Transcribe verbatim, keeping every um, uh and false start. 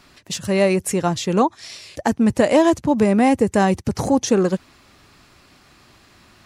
ושל חיי היצירה שלו. את מתארת פה באמת את ההתפתחות של